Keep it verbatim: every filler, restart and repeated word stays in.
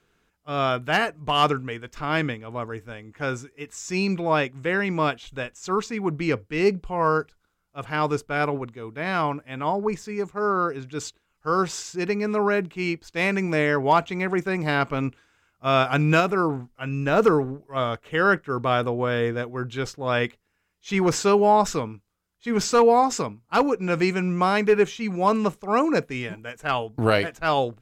Uh, that bothered me, the timing of everything, because it seemed like very much that Cersei would be a big part of how this battle would go down, and all we see of her is just her sitting in the Red Keep, standing there, watching everything happen. Uh, another another uh, character, by the way, that we're just like, she was so awesome. She was so awesome. I wouldn't have even minded if she won the throne at the end. That's how right. That's how